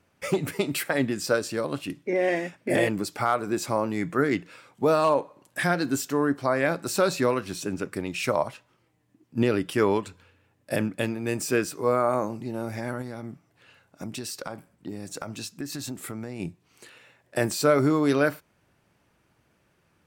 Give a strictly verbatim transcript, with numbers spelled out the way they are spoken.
He'd been trained in sociology yeah, yeah. and was part of this whole new breed. Well, how did the story play out? The sociologist ends up getting shot, nearly killed, and, and then says, well, you know, Harry, I'm I'm just, I, yeah, it's, I'm just, this isn't for me. And so who are we left?